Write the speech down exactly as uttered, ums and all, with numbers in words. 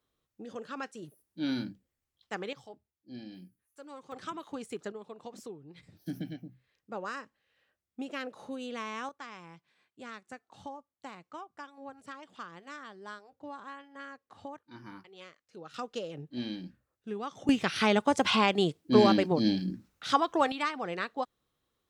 มีคนเข้ามาจีบแต่ไม่ได้คบจำนวนคนเข้ามาคุยสิบจำนวนคนคบศูนย์ แบบว่ามีการคุยแล้วแต่อยากจะคบแต่ก็กังวลซ้ายขวาหน้าหลังกลัวอนาคต uh-huh. อันเนี้ยถือว่าเข้าเกณฑ์หรือว่าคุยกับใครแล้วก็จะแพนิคกลัวไปหมดคำว่ากลัวนี่ได้หมดเลยนะกลัว